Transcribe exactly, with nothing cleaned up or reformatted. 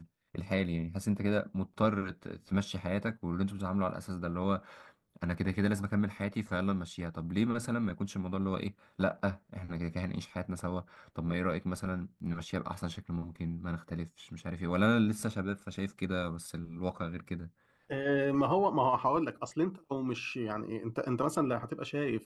الحالي. يعني حاسس انت كده مضطر ت- تمشي حياتك، واللي انتوا بتتعاملوا على الاساس ده اللي هو انا كده كده لازم اكمل حياتي فيلا نمشيها. طب ليه مثلا ما يكونش الموضوع اللي هو ايه، لا احنا كده كده هنعيش حياتنا سوا. طب ما ايه رايك مثلا نمشيها باحسن شكل ممكن، ما نختلفش مش عارف ايه، ولا انا لسه شباب فشايف كده بس الواقع غير كده؟ آه، ما هو ما هو هقول لك، اصل انت لو مش يعني انت انت مثلا لو هتبقى شايف